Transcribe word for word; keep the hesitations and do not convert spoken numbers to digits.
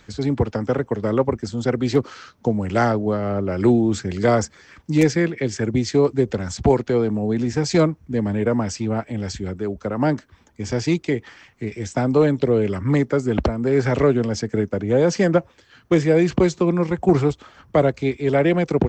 Esto es importante recordarlo porque es un servicio como el agua, la luz, el gas, y es el, el servicio de transporte o de movilización de manera masiva en la ciudad de Bucaramanga. Es así que, eh, estando dentro de las metas del plan de desarrollo en la Secretaría de Hacienda, pues se ha dispuesto unos recursos para que el área metropolitana